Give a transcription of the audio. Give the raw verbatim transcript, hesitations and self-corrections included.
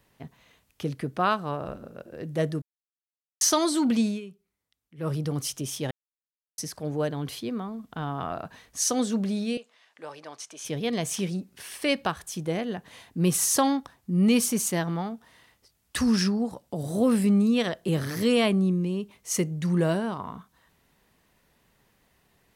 quelque part, euh, d'adopter, sans oublier leur identité syrienne. C'est ce qu'on voit dans le film, hein, euh, sans oublier leur identité syrienne. La Syrie fait partie d'elle, mais sans nécessairement toujours revenir et réanimer cette douleur.